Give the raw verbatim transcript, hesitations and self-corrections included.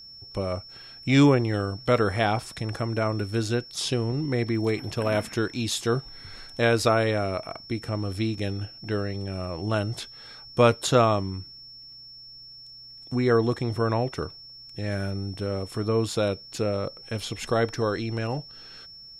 Uh, you and your better half can come down to visit soon. Maybe wait until after Easter, as I uh, become a vegan during uh, Lent. But um, we are looking for an altar. And uh, for those that uh, have subscribed to our email,